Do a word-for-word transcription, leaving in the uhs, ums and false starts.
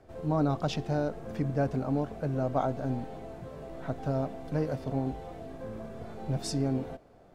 ما ناقشتها في بداية الأمر إلا بعد أن حتى لا يأثرون نفسياً